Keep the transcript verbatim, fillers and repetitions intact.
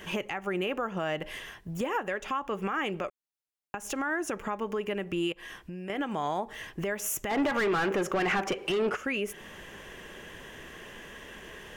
hit every neighborhood, yeah, they're top of mind, but customers are probably going to be minimal. Their spend every month is going to have to increase.